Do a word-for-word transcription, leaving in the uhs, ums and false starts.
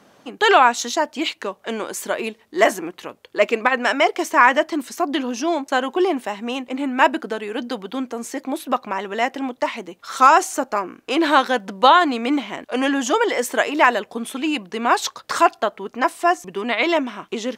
طلعوا على الشاشات يحكوا انه اسرائيل لازم ترد، لكن بعد ما امريكا ساعدتهم في صد الهجوم صاروا كلهم فاهمين انهم ما بيقدروا يردوا بدون تنسيق مسبق مع الولايات المتحدة، خاصة انها غضبانة منهن انه الهجوم الاسرائيلي على القنصلية بدمشق تخطط وتنفذ بدون علمها. اجى